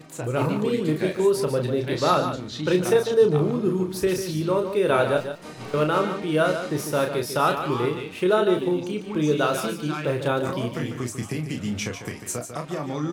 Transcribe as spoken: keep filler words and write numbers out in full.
ब्राह्मी लिपि को समझने के बाद प्रिंसेप ने मूल रूप से सीलोन के राजा देवनामपिया तिस्सा के साथ मिले शिलालेखों की प्रियदासी की पहचान की थी।